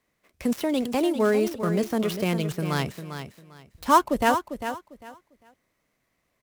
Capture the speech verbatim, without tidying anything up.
concerning any worries or misunderstandings in life. Talk without